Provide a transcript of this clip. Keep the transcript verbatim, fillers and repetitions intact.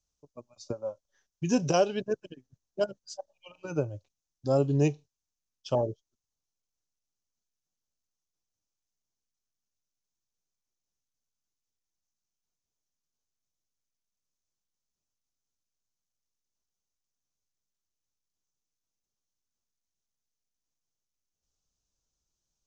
mesela. Bir de derbi ne demek? Yani sana göre ne demek? Derbi ne çağrıştı?